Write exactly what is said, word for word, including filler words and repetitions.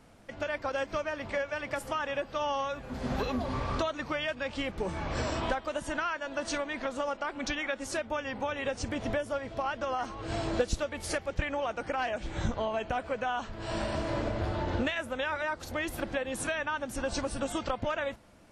Rekao da je to velika, velika stvar jer je to, to odlikuje jednu ekipu. Tako da se nadam da ćemo mi kroz ovo takmičenje igrati sve bolje i bolje i da će biti bez ovih padova, da će to biti sve po tri nula do kraja. Ovaj, tako da, ne znam, jako smo iscrpljeni sve, nadam se da ćemo se do sutra oporaviti.